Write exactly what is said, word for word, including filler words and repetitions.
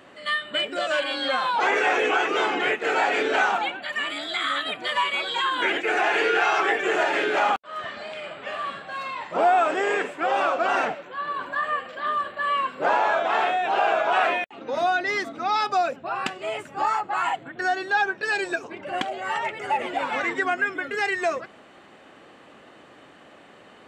ಬಿಟ್ಟುದರಿಲ್ಲ ಬಿಟ್ಟುದರಿಲ್ಲ ಬಿಟ್ಟುದರಿಲ್ಲ ಬಿಟ್ಟುದರಿಲ್ಲ ಬಿಟ್ಟುದರಿಲ್ಲ ಬಿಟ್ಟುದರಿಲ್ಲ police go back police go back police go back ಬಿಟ್ಟುದರಿಲ್ಲ ಬಿಟ್ಟುದರಿಲ್ಲ ಬಿಟ್ಟುದರಿಲ್ಲ ಬಿಟ್ಟುದರಿಲ್ಲ ಅವರಿಗೆ ಮಣ್ಣು ಬಿಟ್ಟುದರಿಲ್ಲ